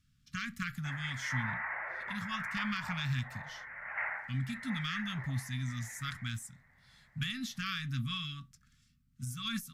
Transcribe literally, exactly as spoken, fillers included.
Steigt in der Waldschule. Und ich wollte kein machen, wer Hack ist. Und man kriegt unter dem anderen Pustig, ist das Sach besser. Wenn steht der Wort, so ist